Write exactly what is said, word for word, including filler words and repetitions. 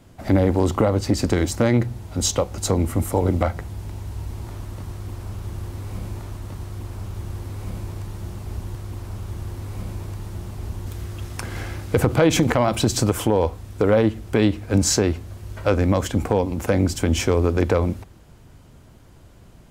enables gravity to do its thing and stop the tongue from falling back. If a patient collapses to the floor, their A, B and C are the most important things to ensure that they don't